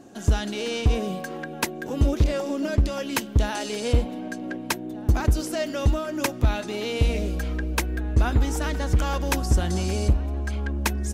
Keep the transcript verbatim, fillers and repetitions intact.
Zane umuhle unotolidale bathu senomona ubabe bamba isandla siqabusane.